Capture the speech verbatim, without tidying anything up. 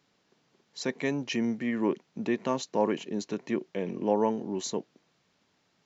Second Chin Bee Road Data Storage Institute and Lorong Rusuk